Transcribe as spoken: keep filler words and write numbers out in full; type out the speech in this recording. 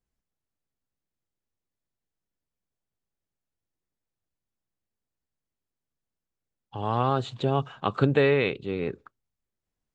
아, 진짜? 아, 근데 이제